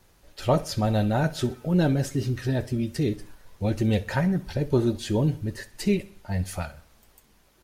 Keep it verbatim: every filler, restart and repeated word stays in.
Trotz meiner nahezu unermesslichen Kreativität wollte mir keine Präposition mit T einfallen.